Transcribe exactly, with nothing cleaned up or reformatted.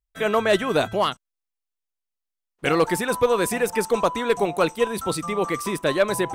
no me ayuda. Pero lo que sí les puedo decir es que es compatible con cualquier dispositivo que exista, llámese